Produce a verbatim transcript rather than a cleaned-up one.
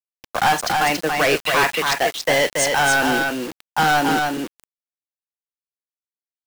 for us to find the right package that fits. Um, um,